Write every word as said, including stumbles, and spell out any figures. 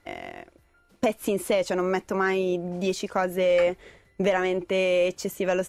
eh, pezzi in sé, cioè non metto mai dieci cose veramente eccessive allo